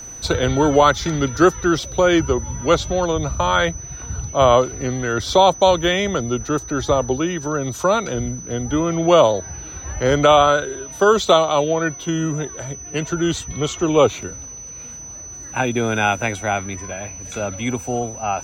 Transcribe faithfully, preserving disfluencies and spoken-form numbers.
And we're watching the Drifters play the Westmoreland High uh, in their softball game, and the Drifters, I believe, are in front and, and doing well. And uh, first, I, I wanted to introduce Mister Lusher. How you doing? Uh, thanks for having me today. It's a beautiful uh,